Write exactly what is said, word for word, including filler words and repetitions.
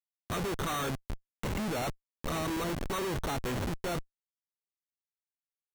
other cards do that. Um, my mother's copy.